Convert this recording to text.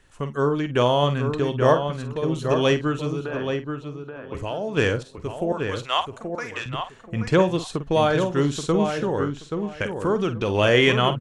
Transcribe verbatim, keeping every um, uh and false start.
From early dawn early until dawn darkness closed the labors of the day. labors of the day. With all this, With the fort this, was not completed, not completed until the supplies until grew, the supplies so short, grew so short that further delay and